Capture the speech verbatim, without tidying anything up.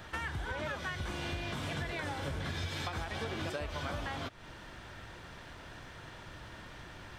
Empat hari gue udah bisa.